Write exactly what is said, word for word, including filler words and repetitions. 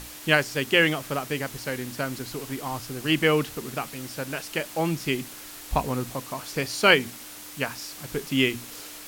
you know, as I say, gearing up for that big episode in terms of sort of the art of the rebuild. But with that being said, let's get on to part one of the podcast here. So, yes, I put to you,